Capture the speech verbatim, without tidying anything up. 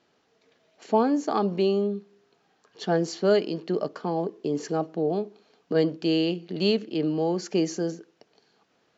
funds are being transferred into accounts in Singapore when they leave in most cases